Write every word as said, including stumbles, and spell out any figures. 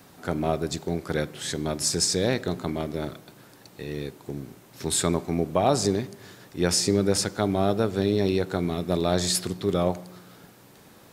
camada de concreto chamada C C R, que é uma camada é, como, funciona como base, né? E acima dessa camada vem aí a camada laje estrutural,